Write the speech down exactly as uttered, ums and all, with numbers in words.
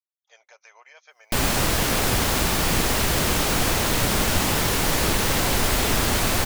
En categoría femenina.